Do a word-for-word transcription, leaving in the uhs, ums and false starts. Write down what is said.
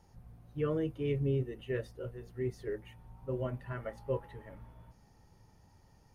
He only gave me the gist of his research the one time I spoke to him.